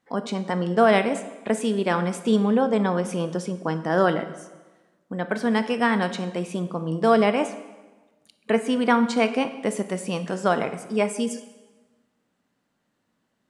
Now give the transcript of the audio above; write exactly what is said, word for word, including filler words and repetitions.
ochenta mil dólares recibirá un estímulo de novecientos cincuenta dólares. Una persona que gana ochenta y cinco mil dólares recibirá un cheque de setecientos dólares y así